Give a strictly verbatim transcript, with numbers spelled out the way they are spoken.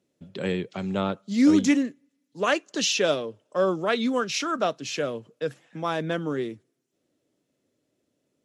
I, I'm not. You I, didn't like the show, or right? You weren't sure about the show, if my memory.